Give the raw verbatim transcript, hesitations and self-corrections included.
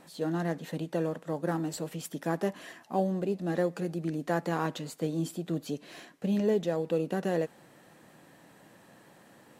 Gestionarea diferitelor programe sofisticate a umbrit mereu credibilitatea acestei instituții. Prin lege, autoritatea electorală